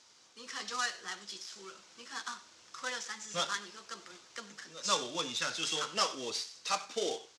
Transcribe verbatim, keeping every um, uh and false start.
你可能就会来不及出了，你可能啊亏了三四十趴，你就更不更不可能。那我问一下，就是说，那我他破